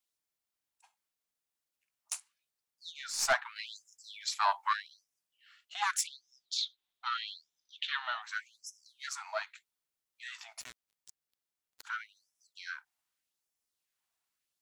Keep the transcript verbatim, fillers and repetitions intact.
He is secondly, he is felt by he had some I you can't remember exactly he isn't like anything to kind of yeah.